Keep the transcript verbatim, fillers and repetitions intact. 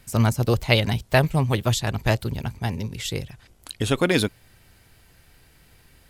azon az adott helyen egy templom, hogy vasárnap el tudjanak menni misére. És akkor nézzük.